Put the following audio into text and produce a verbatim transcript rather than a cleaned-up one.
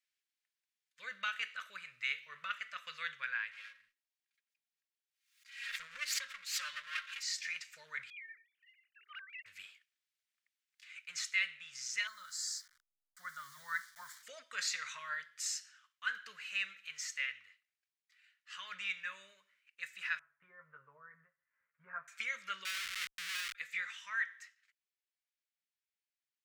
Lord, bakit ako hindi? Or bakit ako, Lord, wala yan? The wisdom from Solomon is straightforward here. Instead, be zealous for the Lord, or focus your hearts unto Him instead. How do you know if you have fear of the Lord? You have fear of the Lord if your heart